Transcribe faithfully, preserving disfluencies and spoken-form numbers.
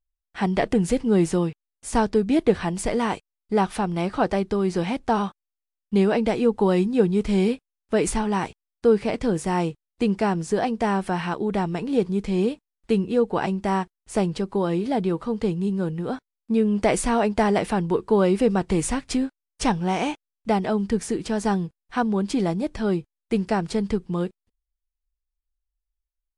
Hắn đã từng giết người rồi, sao tôi biết được hắn sẽ lại? Lạc Phàm né khỏi tay tôi rồi hét to. Nếu anh đã yêu cô ấy nhiều như thế, vậy sao lại? Tôi khẽ thở dài, tình cảm giữa anh ta và Hà U Đàm mãnh liệt như thế, tình yêu của anh ta dành cho cô ấy là điều không thể nghi ngờ nữa. Nhưng tại sao anh ta lại phản bội cô ấy về mặt thể xác chứ? Chẳng lẽ đàn ông thực sự cho rằng ham muốn chỉ là nhất thời, tình cảm chân thực mới